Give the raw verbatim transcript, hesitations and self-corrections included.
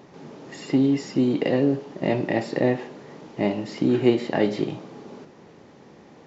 C C L M S F and C H I J